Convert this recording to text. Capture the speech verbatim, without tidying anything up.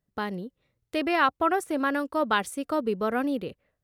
company, ତେବେ ଆପଣ ସେମାନଙ୍କ ବାର୍ଷିକ ବିବରଣୀରେ